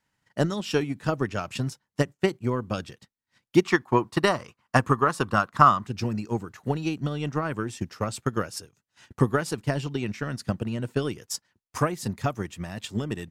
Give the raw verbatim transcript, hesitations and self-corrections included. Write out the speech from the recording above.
and they'll show you coverage options that fit your budget. Get your quote today at Progressive dot com to join the over twenty-eight million drivers who trust Progressive. Progressive Casualty Insurance Company and Affiliates. Price and coverage match limited